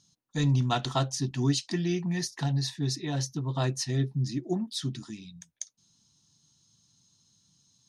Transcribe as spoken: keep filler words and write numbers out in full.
Wenn die Matratze durchgelegen ist, kann es fürs Erste bereits helfen, sie umzudrehen.